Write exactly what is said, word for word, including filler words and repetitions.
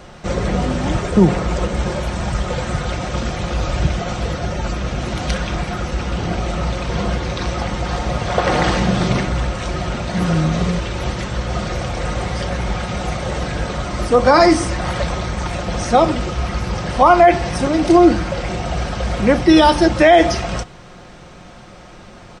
Tuh. So guys, some fun at swimming pool. Nifty Asset Edge.